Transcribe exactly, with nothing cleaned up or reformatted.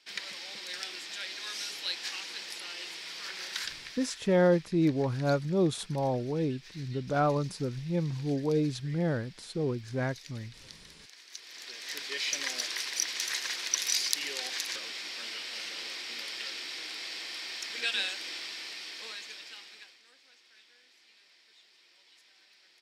all the way around this ginormous, like, coffin-sized furnace. This charity will have no small weight in the balance of him who weighs merit so exactly. The traditional steel. We got a...